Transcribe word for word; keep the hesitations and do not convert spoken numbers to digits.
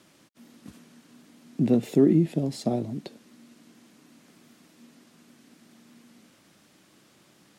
The three fell silent.